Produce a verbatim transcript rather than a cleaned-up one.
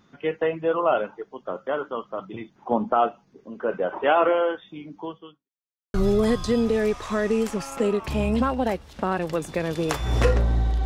Ancheta e în derulare, a început aseară, s-au stabilit contact încă de aseară și în cursul... Legendary parties of Slater King, not what I thought it was gonna be.